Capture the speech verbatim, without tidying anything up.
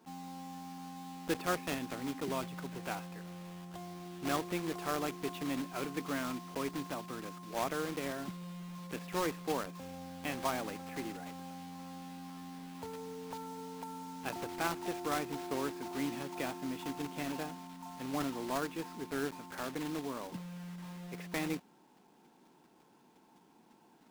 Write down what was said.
The tar sands are an ecological disaster. Melting the tar-like bitumen out of the ground poisons Alberta's water and air, destroys forests, and violates treaty rights. As the fastest rising source of greenhouse gas emissions in Canada, and one of the largest reserves of carbon in the world, expanding